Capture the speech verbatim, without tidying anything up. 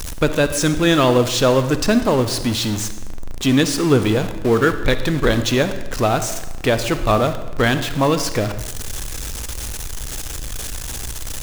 But that's simply an olive shell of the tenth olive species. Genus Olivia, order Pectembranchia, class Gastropoda, branch Mollusca.